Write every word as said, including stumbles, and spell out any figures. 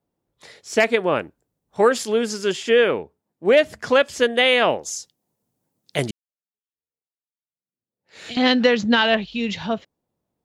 Second one, horse loses a shoe with clips and nails. And and there's not a huge hoof.